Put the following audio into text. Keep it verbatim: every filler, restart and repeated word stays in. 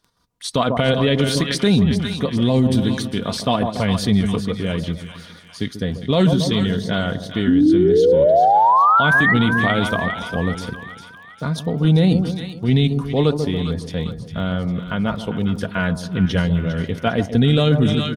Started playing at the age of sixteen. Got loads of experience. I started playing senior football at the age of sixteen. Loads of senior uh, experience in this squad. I think we need players that are quality. That's what we need. We need quality in this team. Um, and that's what we need to add in January. If that is Danilo, who's